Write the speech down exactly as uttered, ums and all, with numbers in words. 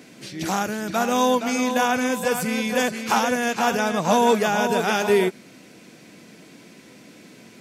کربلا می‌لرزه زیر هر قدم های علی.